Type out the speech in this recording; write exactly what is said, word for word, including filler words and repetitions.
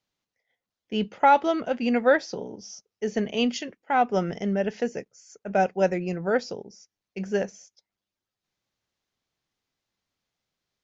The problem of universals is an ancient problem in metaphysics about whether universals exist.